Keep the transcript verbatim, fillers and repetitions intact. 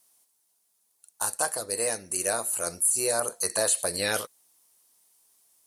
Ataka berean dira frantziar eta espainiar